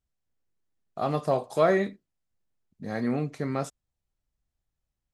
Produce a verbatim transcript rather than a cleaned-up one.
انا توقعي يعني ممكن مثلا